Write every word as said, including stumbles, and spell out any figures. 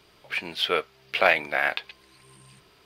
options for playing that.